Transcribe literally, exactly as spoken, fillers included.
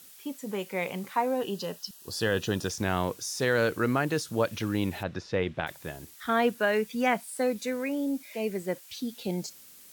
pizza baker in Cairo, Egypt. Well, Sarah joins us now. Sarah, remind us what Jareen had to say back then. Hi, both. Yes, so Jareen gave us a peek into